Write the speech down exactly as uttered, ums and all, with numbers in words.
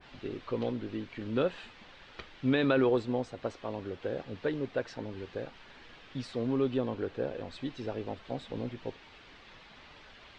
des commandes de véhicules neufs, mais malheureusement ça passe par l'Angleterre, on paye nos taxes en Angleterre, ils sont homologués en Angleterre et ensuite ils arrivent en France au nom du propriétaire.